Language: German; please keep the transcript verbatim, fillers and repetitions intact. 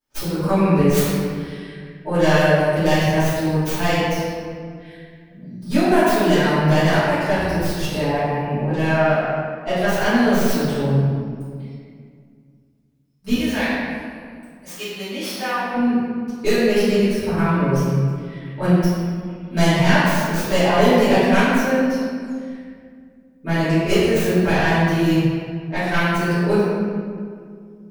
so gekommen bist oder vielleicht hast du Zeit, Yoga zu lernen, deine Abwehrkräfte zu stärken oder etwas anderes zu tun. Wie gesagt, es geht mir nicht darum, irgendwelche Dinge zu verharmlosen. Und mein Herz ist bei allen, die erkrankt sind. Meine Gebete sind bei allen, die erkrankt sind. Und